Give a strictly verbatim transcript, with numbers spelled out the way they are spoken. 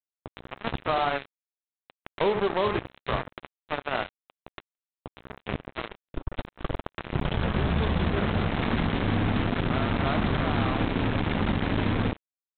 by overloaded truck. Like that.